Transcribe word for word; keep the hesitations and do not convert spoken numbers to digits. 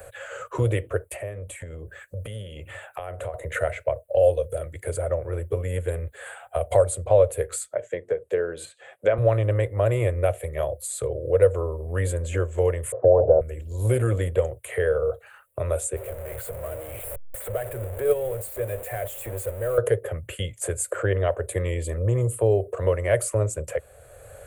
who they pretend to be. I'm talking trash about all of them because I don't really believe in uh, partisan politics. I think that there's them wanting to make money and nothing else. So whatever reasons you're voting for them, they literally don't care unless they can make some money. So back to the bill, it's been attached to this America Competes. It's creating opportunities in meaningful, promoting excellence and tech.